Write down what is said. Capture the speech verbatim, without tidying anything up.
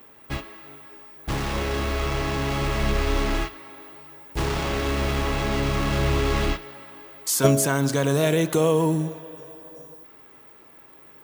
Sometimes gotta let it go.